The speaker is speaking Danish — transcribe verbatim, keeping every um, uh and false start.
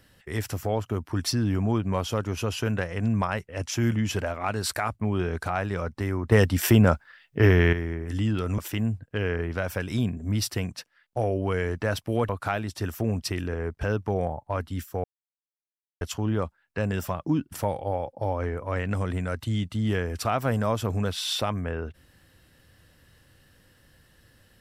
efterforsker politiet jo mod dem, og så er det jo så søndag anden maj, at søgelyset er rettet skarpt mod Kylie, og det er jo der, de finder øh, livet, og nu finder øh, i hvert fald en mistænkt. Og øh, der sporer Kylies telefon til øh, Padborg, og de får patruljer dernede fra ud for at, og, øh, at anholde hende, og de, de øh, træffer hende også, og hun er sammen med